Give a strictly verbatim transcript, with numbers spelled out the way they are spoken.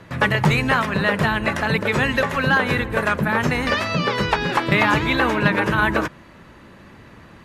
அட தீனா உள்ளடானே தலைக்கு வெல்டு ஃபுல்லா இருக்குற ஃபேனு ஏ அகில உலக நாடு